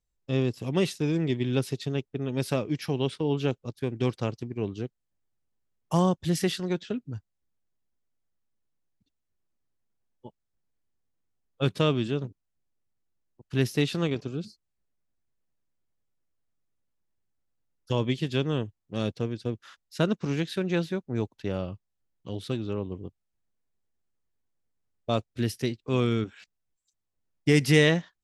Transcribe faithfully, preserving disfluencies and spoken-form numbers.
Evet ama işte dediğim gibi villa seçeneklerinde mesela üç odası olacak, atıyorum dört artı bir olacak. Aa, PlayStation'ı götürelim mi? O- E tabii canım. PlayStation'a götürürüz. Tabii ki canım. Evet, tabii tabii. Sende projeksiyon cihazı yok mu? Yoktu ya. Olsa güzel olurdu. Bak PlayStation öf. Gece